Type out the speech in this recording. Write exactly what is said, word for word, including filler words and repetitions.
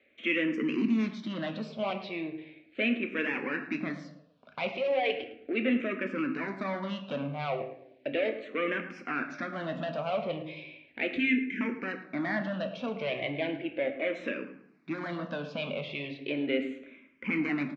students and A D H D, and I just want to thank you for that work, because I feel like we've been focused on adults all week and how adults, grown-ups, are struggling with mental health, and I can't help but imagine that children and young people also dealing with those same issues in this pandemic